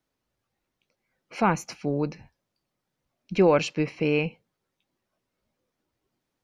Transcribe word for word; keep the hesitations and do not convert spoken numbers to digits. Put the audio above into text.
Fast food. Gyors büfé.